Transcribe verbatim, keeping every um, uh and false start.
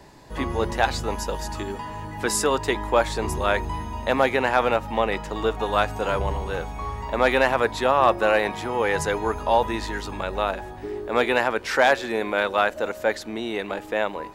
people attach themselves to facilitate questions like, am I going to have enough money to live the life that I want to live? Am I going to have a job that I enjoy as I work all these years of my life? Am I going to have a tragedy in my life that affects me and my family?